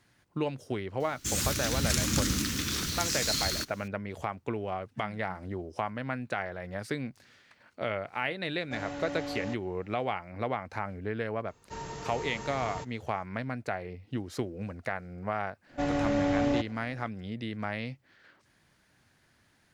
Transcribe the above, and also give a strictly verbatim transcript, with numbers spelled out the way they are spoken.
ร่วมคุยเพราะว่าผมเข้าใจว่าหลายๆคนตั้งใจจะไปแหละแต่มันจะมีความกลัวบางอย่างอยู่ความไม่มั่นใจอะไรเงี้ยซึ่งเอ่อไอซ์ในเล่มเนี่ยครับก็จะเขียนอยู่ระหว่างระหว่างทางอยู่เรื่อยๆว่าแบบเขาเองก็มีความไม่มั่นใจอยู่สูงเหมือนกันว่าจะทำอย่างนั้นดีไหมทำอย่างนี้ดีไหม